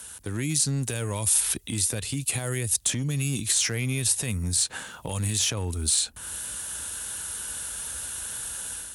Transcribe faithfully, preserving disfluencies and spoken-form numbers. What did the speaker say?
The reason thereof is that he carrieth too many extraneous things on his shoulders.